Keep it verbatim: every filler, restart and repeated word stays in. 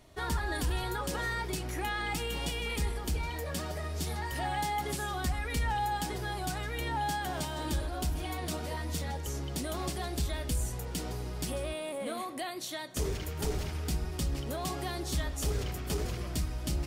Gunshot, no gunshot.